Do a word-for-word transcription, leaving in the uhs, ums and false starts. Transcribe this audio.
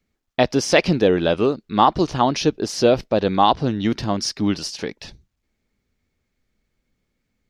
At the secondary level, Marple Township is served by the Marple-Newtown School District.